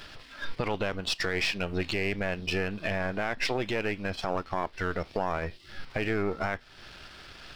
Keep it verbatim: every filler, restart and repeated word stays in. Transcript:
little demonstration of the game engine and actually getting this helicopter to fly. I do act